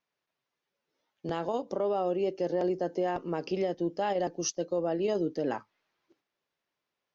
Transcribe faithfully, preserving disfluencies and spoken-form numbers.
Nago proba horiek errealitatea makillatuta erakusteko balio dutela.